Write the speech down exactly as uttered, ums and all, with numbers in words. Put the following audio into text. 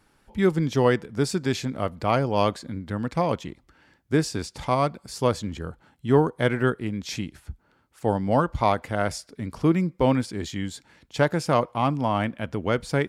Hope you have enjoyed this edition of Dialogues in Dermatology. This is Todd Schlesinger, your editor-in-chief. For more podcasts, including bonus issues, check us out online at the website